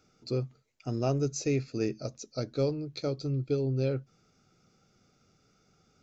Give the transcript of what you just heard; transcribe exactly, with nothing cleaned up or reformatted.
and landed safely at Agon-Coutainville near